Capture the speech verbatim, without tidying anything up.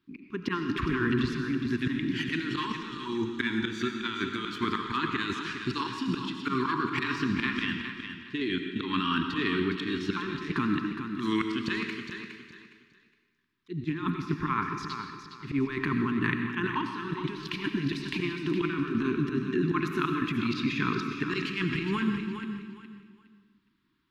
Put down the Twitter and just do the thing. And there's also, and this uh, goes with our podcast, there's also the Robert Pattinson Batman too going on too, which is uh, I would take on that. What's your take? Do not be surprised if you wake up one day. And also, they just can't, they just can't do whatever, the, the, the, what is the other two D C shows? Did they can Penguin?